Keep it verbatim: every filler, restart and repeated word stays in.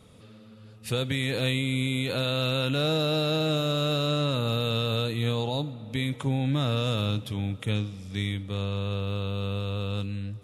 فبأي آلاء ربكما تكذبان